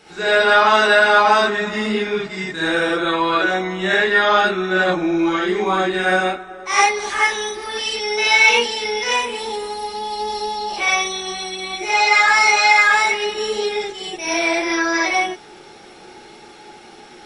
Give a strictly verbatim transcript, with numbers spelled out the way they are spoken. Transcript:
أنزل على عبده الكتاب ولم يجعل له عوجا الحمد لله الذي أنزل على عبده الكتاب ولم